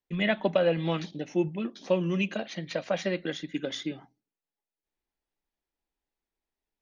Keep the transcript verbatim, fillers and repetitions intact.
La primera Copa del Món de futbol fou l'única sense fase de classificació.